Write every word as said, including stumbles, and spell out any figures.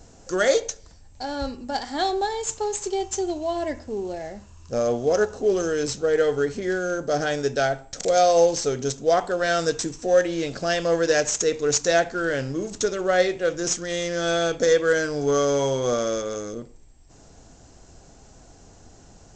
Great. Um, but how am I supposed to get to the water cooler? The water cooler is right over here behind the dock twelve, so just walk around the two forty and climb over that stapler stacker and move to the right of this ream uh, paper and we'll... Uh,